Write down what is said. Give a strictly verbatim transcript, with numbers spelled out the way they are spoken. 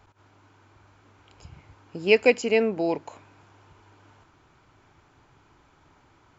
екатеринбург